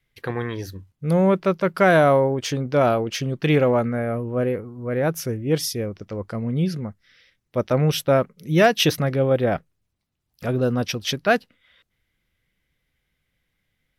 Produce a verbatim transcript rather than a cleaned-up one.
коммунизм. Ну, это такая очень, да, очень утрированная вари- вариация, версия вот этого коммунизма. Потому что я, честно говоря, когда начал читать,